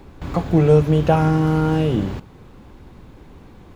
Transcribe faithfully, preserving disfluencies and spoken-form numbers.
ก็กูเลิกไม่ได้